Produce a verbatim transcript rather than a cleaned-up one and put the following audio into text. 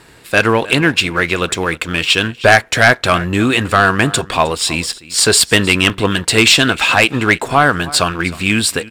Federal Energy Regulatory Commission backtracked on new environmental policies, suspending implementation of heightened requirements on reviews that